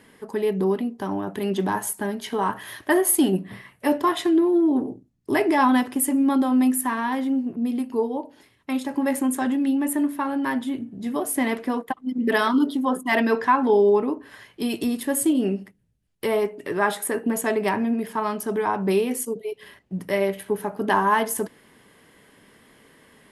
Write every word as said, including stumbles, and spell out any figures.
acolhedora, então eu aprendi bastante lá. Mas assim, eu tô achando legal, né? Porque você me mandou uma mensagem, me ligou, a gente tá conversando só de mim, mas você não fala nada de, de você, né? Porque eu tava lembrando que você era meu calouro e, e, tipo assim. É, eu acho que você começou a ligar me, me falando sobre o A B, sobre, é, tipo, faculdade, sobre